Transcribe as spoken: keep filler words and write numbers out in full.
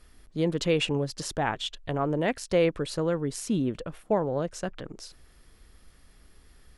The invitation was dispatched, and on the next day Priscilla received a formal acceptance.